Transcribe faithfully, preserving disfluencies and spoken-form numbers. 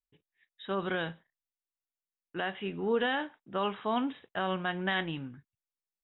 sobre la figura d'Alfons el Magnànim.